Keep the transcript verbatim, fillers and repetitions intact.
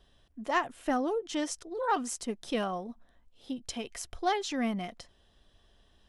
That fellow just loves to kill. He takes pleasure in it.